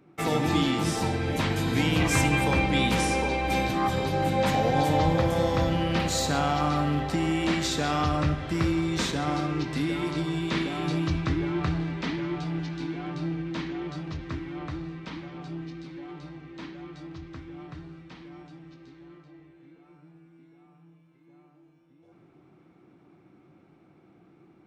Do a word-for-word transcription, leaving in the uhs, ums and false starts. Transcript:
For peace, we sing for peace. Om Shanti Shanti Shanti.